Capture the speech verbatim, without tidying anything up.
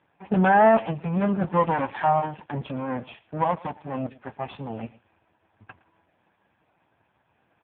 McNamara is the younger brother of Harold and George, who also played professionally.